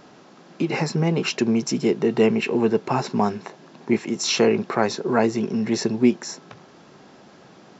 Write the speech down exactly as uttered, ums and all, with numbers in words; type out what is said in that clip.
IT has managed to mitigate the damage over the past month with its sharing price rising in recent weeks